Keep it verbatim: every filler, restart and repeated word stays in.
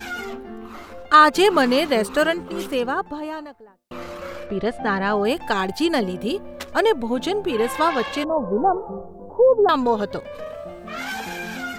આજે મને રેસ્ટોરન્ટની સેવા ભયાનક લાગી. પીરસનારાઓએ કાળજી ન લીધી અને ભોજન પીરસવા વચ્ચેનો વિલંબ ખૂબ લાંબો હતો.